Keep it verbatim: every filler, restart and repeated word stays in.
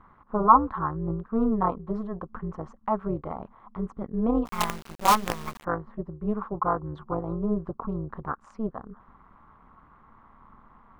For a long time, the Green Knight visited the princess every day, and spent many hours wandering with her through the beautiful gardens where they knew the queen could not see them.